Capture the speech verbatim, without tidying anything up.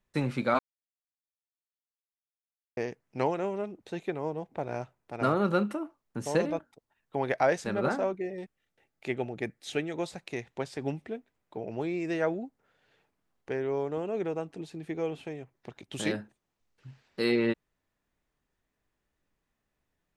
significado. Eh, no, no, no, sabes que no, no, para nada, para No, nada. no tanto. ¿En No, no serio? tanto. Como que a veces ¿De me ha verdad? pasado que, que como que sueño cosas que después se cumplen, como muy déjà vu, pero no, no creo tanto en los significados de los sueños. Porque tú sí. Eh, eh,